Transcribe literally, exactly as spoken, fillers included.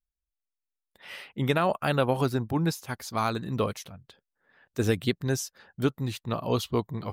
In genau einer Woche sind Bundestagswahlen in Deutschland. Das Ergebnis wird nicht nur Auswirkungen auf